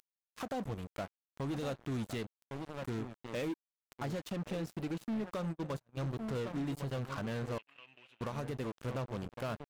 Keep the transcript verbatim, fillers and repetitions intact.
하다 보니까 거기다가 또 이제 그 엘, 아시아 챔피언스 리그 십육 강도 뭐 작년부터 일, 이 차전 가면서 그런 모습으로 하게 되고 그러다 보니까